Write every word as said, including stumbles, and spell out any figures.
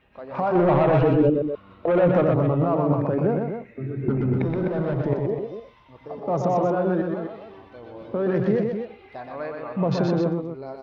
hal ve hareketleri ölen tarafından ne yapılmaktaydı? Gözetlenmekteydi. Hatta sahabeler öyle ki başarılı